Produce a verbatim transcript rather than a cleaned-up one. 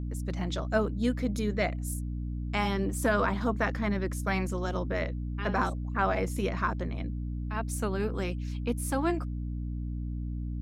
this potential. Oh, you could do this. And so I hope that kind of explains a little bit Absolutely. About how I see it happening. Absolutely. It's so incredible.